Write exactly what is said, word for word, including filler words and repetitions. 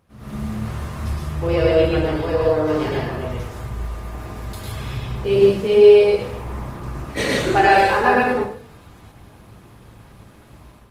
Voy a venir de nuevo mañana. Este, para hablar